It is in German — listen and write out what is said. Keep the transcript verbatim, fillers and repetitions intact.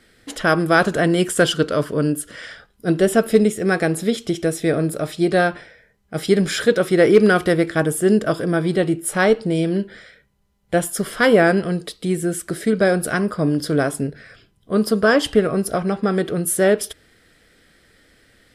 haben, wartet ein nächster Schritt auf uns. Und deshalb finde ich es immer ganz wichtig, dass wir uns auf jeder, auf jedem Schritt, auf jeder Ebene, auf der wir gerade sind, auch immer wieder die Zeit nehmen, das zu feiern und dieses Gefühl bei uns ankommen zu lassen. Und zum Beispiel uns auch nochmal mit uns selbst